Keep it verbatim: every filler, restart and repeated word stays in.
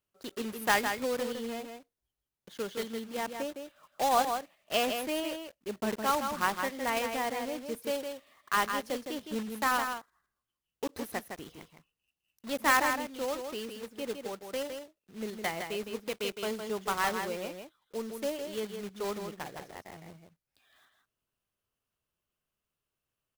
की इंसल्ट हो रही है सोशल मीडिया पे और ऐसे भड़काऊ भाषण लाए जा रहे हैं जिससे आगे चल के हिंसा उठ सकती है। ये सारा निचोड़ फेसबुक की रिपोर्ट से मिलता है, फेसबुक के पेपर्स जो बाहर हुए हैं उनसे ये निचोड़ निकाला जा रहा है।